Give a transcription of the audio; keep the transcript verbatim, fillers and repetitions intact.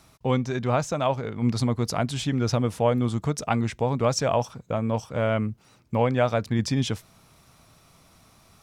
Und äh, du hast dann auch, um das nochmal kurz anzuschieben, das haben wir vorhin nur so kurz angesprochen, du hast ja auch dann noch ähm, neun Jahre als medizinischer